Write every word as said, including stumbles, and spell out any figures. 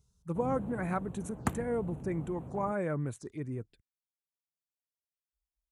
The Wagner habit is a terrible thing to acquire, Mister Idiot.